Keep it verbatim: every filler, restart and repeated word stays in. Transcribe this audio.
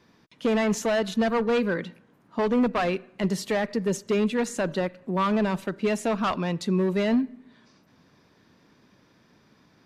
Canine Sledge never wavered, holding the bite, and distracted this dangerous subject long enough for P S O Houtman to move in,